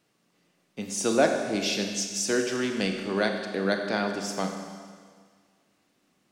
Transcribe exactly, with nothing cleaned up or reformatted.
In select patients, surgery may correct erectile dysfunction.